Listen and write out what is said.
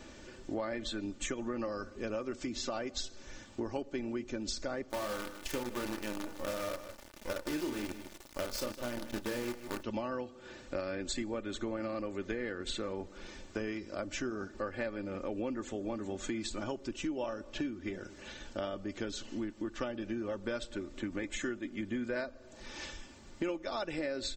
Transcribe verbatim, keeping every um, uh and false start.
wives and children are at other feast sites. We're hoping we can Skype our children in uh, uh, Italy uh, sometime today or tomorrow uh, and see what is going on over there. So they, I'm sure, are having a, a wonderful, wonderful feast. And I hope that you are, too, here, uh, because we, we're trying to do our best to, to make sure that you do that. You know, God has